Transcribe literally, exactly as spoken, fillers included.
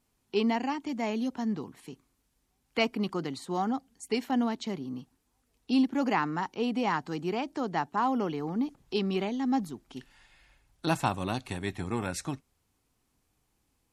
e narrate da Elio Pandolfi. Tecnico del suono Stefano Acciarini. Il programma è ideato e diretto da Paolo Leone e Mirella Mazzucchi. La favola che avete orora ascoltato